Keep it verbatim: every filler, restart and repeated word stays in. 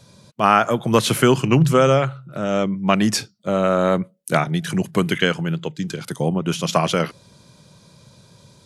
Maar ook omdat ze veel genoemd werden, uh, maar niet, uh, ja, niet genoeg punten kregen om in de top tien terecht te komen. Dus dan staan ze er